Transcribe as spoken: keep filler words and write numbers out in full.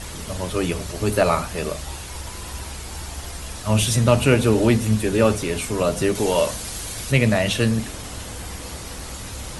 然后说以后不会再拉黑了。然后事情到这儿就我已经觉得要结束了，结果那个男生